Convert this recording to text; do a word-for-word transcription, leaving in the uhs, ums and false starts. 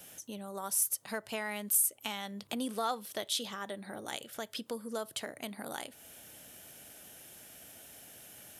you know, lost her parents and any love that she had in her life, like people who loved her in her life.